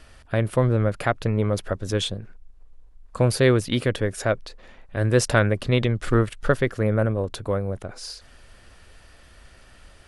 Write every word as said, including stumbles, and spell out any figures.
I informed them of Captain Nemo's proposition. Conseil was eager to accept, and this time the Canadian proved perfectly amenable to going with us.